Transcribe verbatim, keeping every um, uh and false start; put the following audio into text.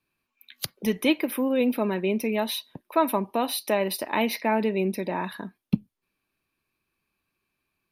De dikke voering van mijn winterjas kwam van pas tijdens de ijskoude winterdagen.